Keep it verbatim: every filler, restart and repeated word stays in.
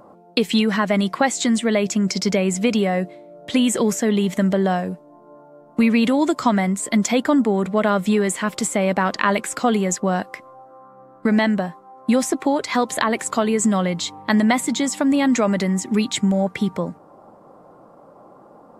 If you have any questions relating to today's video, please also leave them below. We read all the comments and take on board what our viewers have to say about Alex Collier's work. Remember, your support helps Alex Collier's knowledge and the messages from the Andromedans reach more people.